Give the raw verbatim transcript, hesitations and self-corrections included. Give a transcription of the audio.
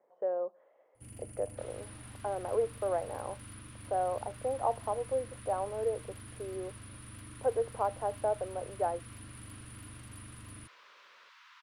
so it's good for me, um, at least for right now. So I think I'll probably just download it just to put this podcast up and let you guys